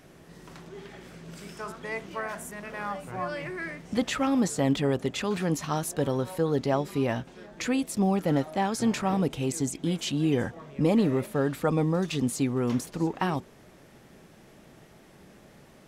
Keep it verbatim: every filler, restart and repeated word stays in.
Keep those big breaths in and out for me. The Trauma Center at the Children's Hospital of Philadelphia treats more than a thousand trauma cases each year, many referred from emergency rooms throughout